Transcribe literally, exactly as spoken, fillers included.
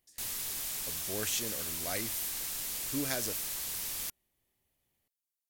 abortion or life? Who has a